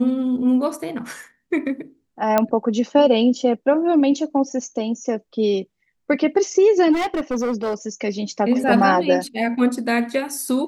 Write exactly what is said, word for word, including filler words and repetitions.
não gostei, não. É um pouco diferente. É provavelmente a consistência que. Porque precisa, né, para fazer os doces que a gente está acostumada. Exatamente, é a quantidade de açúcar